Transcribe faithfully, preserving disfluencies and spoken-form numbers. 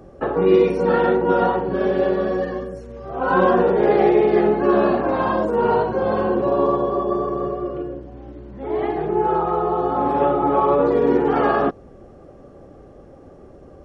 Peace and love lives, a day in the house of the Lord. Then grow, then grow to have